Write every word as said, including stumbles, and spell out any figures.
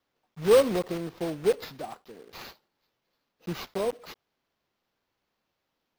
You're looking for witch doctors. He spoke